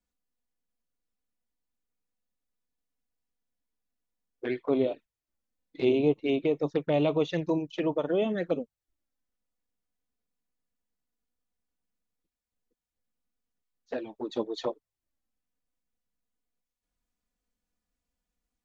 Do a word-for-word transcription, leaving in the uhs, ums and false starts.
बिल्कुल यार। ठीक है ठीक है, तो फिर पहला क्वेश्चन तुम शुरू कर रहे हो या मैं करूँ? चलो पूछो पूछो।